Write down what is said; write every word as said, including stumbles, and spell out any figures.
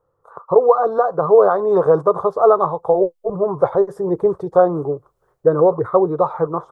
هو قال لا، ده هو يا عيني غلبان خالص، قال انا هقاومهم بحيث انك انت تنجو. يعني هو بيحاول يضحي بنفسه